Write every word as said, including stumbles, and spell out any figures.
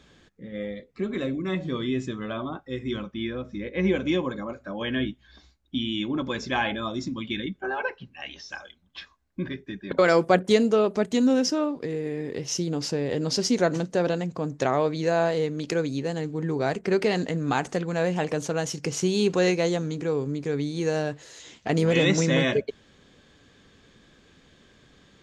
Eh, creo que alguna vez lo vi ese programa, es divertido, sí, es divertido porque aparte está bueno y, y uno puede decir, ay, no, dicen cualquiera, y- pero la verdad es que nadie sabe mucho de este tema. Bueno, partiendo, partiendo de eso, eh, eh, sí, no sé, eh, no sé si realmente habrán encontrado vida, eh, microvida en algún lugar. Creo que en, en Marte alguna vez alcanzaron a decir que sí, puede que haya micro, microvida a niveles Puede muy, muy ser, pequeños.